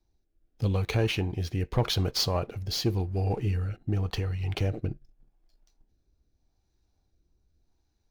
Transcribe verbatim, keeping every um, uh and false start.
The location is the approximate site of the Civil War era military encampment.